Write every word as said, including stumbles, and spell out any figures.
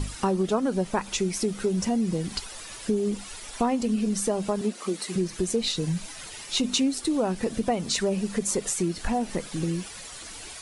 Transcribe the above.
I would honour the factory superintendent, who, finding himself unequal to his position, should choose to work at the bench where he could succeed perfectly.